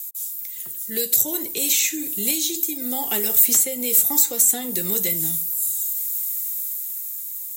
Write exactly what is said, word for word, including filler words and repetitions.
Le trône échut légitimement à leur fils aîné François cinq de Modène.